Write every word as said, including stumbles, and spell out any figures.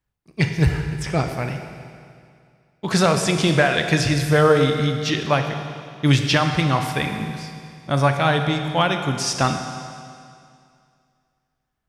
It's quite funny. Well, because I was thinking about it, because he's very, he, like, he was jumping off things. I was like, oh, he'd be quite a good stunt